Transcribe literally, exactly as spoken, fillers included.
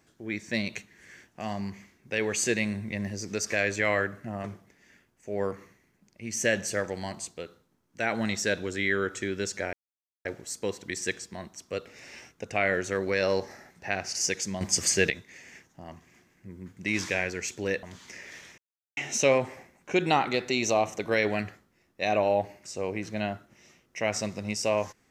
we think. Um, they were sitting in his this guy's yard um, for, he said several months, but that one he said was a year or two. This guy was supposed to be six months, but the tires are well past six months of sitting. Um, these guys are split. So could not get these off the gray one at all. So he's going to try something he saw